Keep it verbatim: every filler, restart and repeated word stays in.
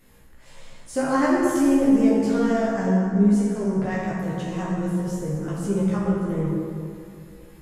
So I haven't seen the entire um, musical backup that you have with this thing. I've seen a couple of them.